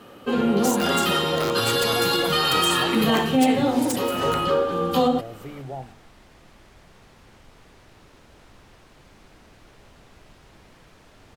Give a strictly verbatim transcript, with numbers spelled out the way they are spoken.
V one.